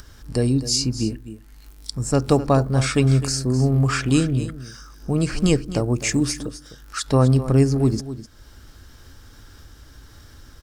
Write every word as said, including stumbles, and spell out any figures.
дают себе. Зато по отношению к своему мышлению у них нет того чувства, что они производят.